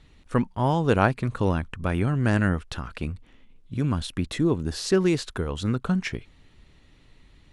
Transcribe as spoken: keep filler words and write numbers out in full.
From all that I can collect by your manner of talking, you must be two of the silliest girls in the country."